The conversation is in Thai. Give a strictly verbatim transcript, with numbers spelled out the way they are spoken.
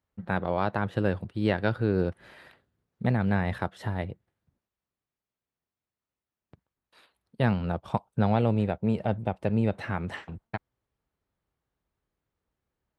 แต่แบบว่าตามเฉลยของพี่อะก็คือแม่น้ำไนล์ครับใช่อย่างแบบของน้องว่าเรามีแบบมีเออแบบจะมีแบบถามถาม